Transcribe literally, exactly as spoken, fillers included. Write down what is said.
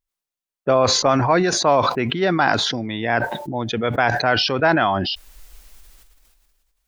داستان‌های ساختگی معصومیت موجب بدتر شدن آن شد.